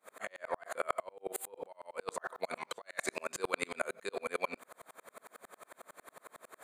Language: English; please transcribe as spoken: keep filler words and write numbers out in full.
I had like an old football. It was like one of them plastic ones. It wasn't even a good one. It wasn't.